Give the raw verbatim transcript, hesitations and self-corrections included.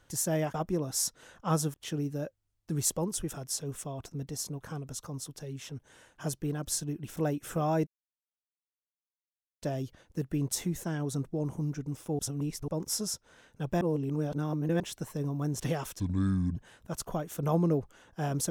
to say are fabulous, as of actually the, the response we've had so far to the medicinal cannabis consultation has been absolutely late Friday. Day, there'd been two thousand one hundred four responses. Now, Ben Orlean, we had an arm and the thing on Wednesday afternoon. That's quite phenomenal. Um, so